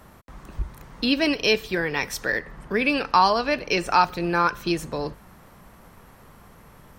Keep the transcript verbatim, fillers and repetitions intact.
Even if you're an expert, reading all of it is often not feasible.